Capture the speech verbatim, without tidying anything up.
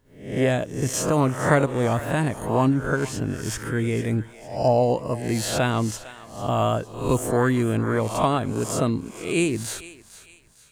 yet it's still incredibly authentic. One person is creating all of these sounds uh, before you in real time with some aids.